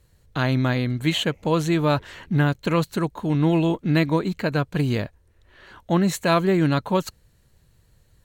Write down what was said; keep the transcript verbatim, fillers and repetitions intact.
a ima im više poziva na trostruku nulu nego ikada prije. Oni stavljaju na kocku